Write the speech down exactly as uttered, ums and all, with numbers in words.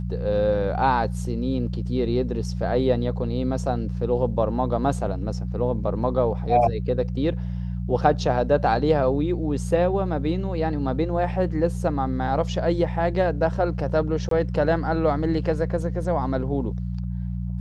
قعد سنين كتير يدرس في ايا يكن ايه، مثلا في لغة برمجة مثلا مثلا في لغة برمجة وحاجات زي كده كتير، وخد شهادات عليها وساوى ما بينه يعني وما بين واحد لسه ما ما يعرفش اي حاجة، دخل كتب له شوية كلام قال له اعمل لي كذا كذا كذا وعمله له.